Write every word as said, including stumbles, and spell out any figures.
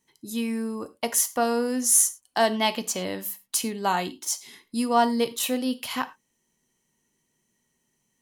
you expose a negative to light, you are literally cap-